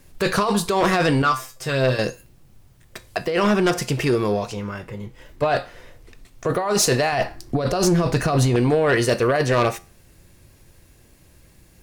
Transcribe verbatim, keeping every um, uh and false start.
the Cubs don't have enough to... They don't have enough to compete with Milwaukee, in my opinion. But regardless of that, what doesn't help the Cubs even more is that the Reds are on a